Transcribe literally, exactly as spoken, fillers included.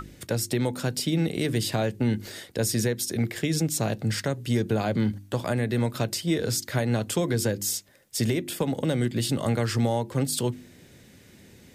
dass Demokratien ewig halten, dass sie selbst in Krisenzeiten stabil bleiben. Doch eine Demokratie ist kein Naturgesetz. Sie lebt vom unermüdlichen Engagement konstruktiv